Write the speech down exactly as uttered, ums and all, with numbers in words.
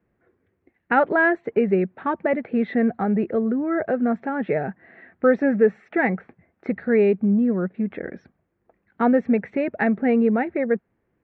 Outlast is a pop meditation on the allure of nostalgia versus the strength to create newer futures. On this mixtape, I'm playing you my favorite